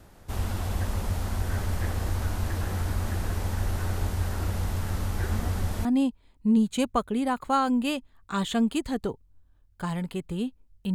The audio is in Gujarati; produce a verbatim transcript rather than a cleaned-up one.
અને નીચે પકડી રાખવા અંગે આશંકિત હતો કારણ કે તે